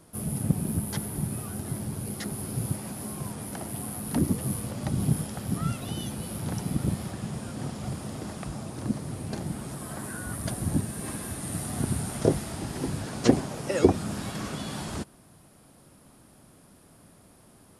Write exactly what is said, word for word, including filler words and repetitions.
Ew.